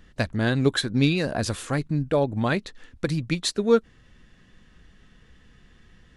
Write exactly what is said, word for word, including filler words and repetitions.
That man looks at me as a frightened dog might, but he beats the work.